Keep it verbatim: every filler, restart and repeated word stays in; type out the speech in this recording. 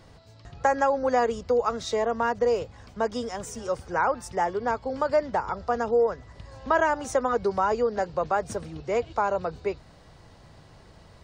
Tanaw mula rito ang Sierra Madre, maging ang Sea of Clouds lalo na kung maganda ang panahon. Marami sa mga dumayo nagbabad sa view deck para mag-pick